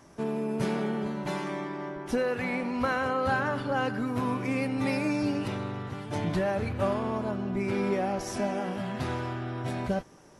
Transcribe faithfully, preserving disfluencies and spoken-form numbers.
Terimalah lagu ini dari orang biasa.